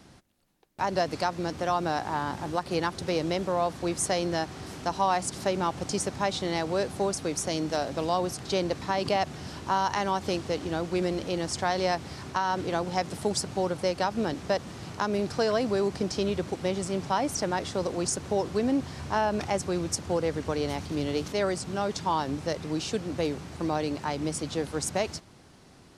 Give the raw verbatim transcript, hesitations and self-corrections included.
Under the government that I'm, a, uh, I'm lucky enough to be a member of, we've seen the, the highest female participation in our workforce. We've seen the, the lowest gender pay gap. Uh, and I think that, you know, women in Australia, um, you know, have the full support of their government. But, I mean, clearly we will continue to put measures in place to make sure that we support women um, as we would support everybody in our community. There is no time that we shouldn't be promoting a message of respect.